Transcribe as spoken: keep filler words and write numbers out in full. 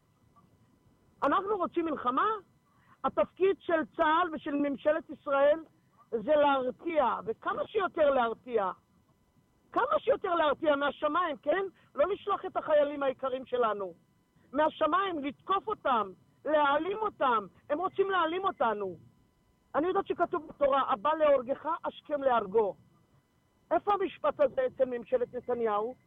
אנחנו רוצים מלחמה? התפקיד של צה"ל ושל ממשלת ישראל זה להרתיע, וכמה שיותר להרתיע. כמה שיותר להרתיע מהשמיים, כן? לא לשלוח את החיילים העיקרים שלנו. מהשמיים, לתקוף אותם, להעלים אותם. הם רוצים להעלים אותנו. אני יודעת שכתוב בתורה, הבא להורגך, השכם להרגו. איפה המשפט הזה אצל ממשלת נתניהו?